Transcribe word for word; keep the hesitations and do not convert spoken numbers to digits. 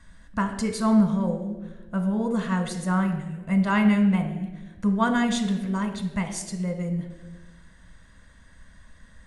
But it's on the whole, of all the houses I know, and I know many, the one I should have liked best to live in.